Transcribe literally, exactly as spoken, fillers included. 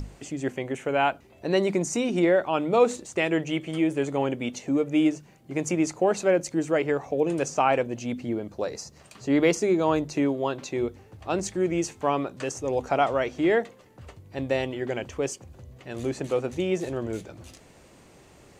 Just use your fingers for that. And then you can see here on most standard G P Us, there's going to be two of these. You can see these coarse threaded screws right here holding the side of the G P U in place. So you're basically going to want to unscrew these from this little cutout right here, and then you're going to twist and loosen both of these and remove them.